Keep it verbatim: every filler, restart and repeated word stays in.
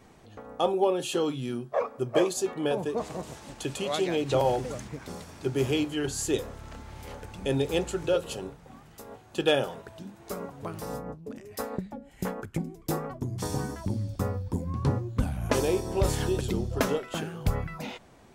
I'm going to show you the basic method to teaching a dog the behavior sit and the introduction to down. An A Plus Digital production.